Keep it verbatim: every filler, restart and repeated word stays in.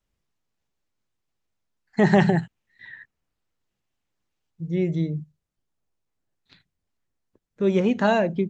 जी जी। तो यही था कि